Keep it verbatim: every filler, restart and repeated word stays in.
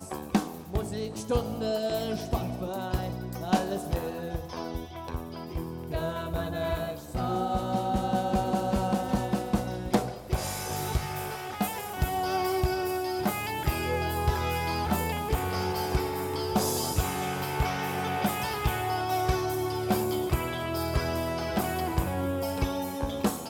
Musikstunde, Sportverein, alles will kann man nicht sein.